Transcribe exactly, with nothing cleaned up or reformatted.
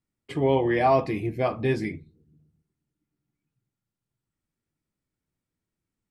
Virtual reality, he felt dizzy.